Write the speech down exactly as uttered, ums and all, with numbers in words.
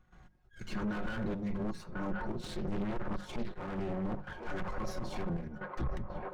Le carnaval de Negros Blancos se développe ensuite parallèlement à la croissance urbaine.